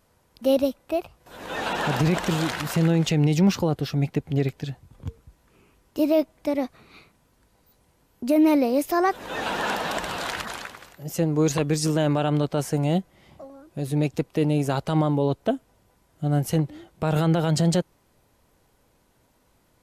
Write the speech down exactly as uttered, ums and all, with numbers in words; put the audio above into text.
Директор. Директор сенин оюңча эмне жумуш кылат ошо мектептин директору? Директору жана эле эс алат. Сен буюрса бир жылдан барам деп атасың, э? Өзү мектепте негизи атаман болот да. Анан сен барганда канчанча